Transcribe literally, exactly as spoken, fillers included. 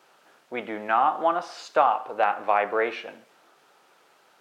We do not want to stop that vibration.